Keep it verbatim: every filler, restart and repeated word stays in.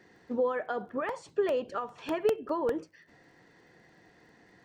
wore a breastplate of heavy gold